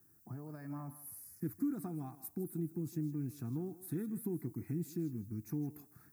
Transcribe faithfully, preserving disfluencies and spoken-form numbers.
おはようございます。福浦さんはスポーツ日本新聞社の西部総局編集部部長と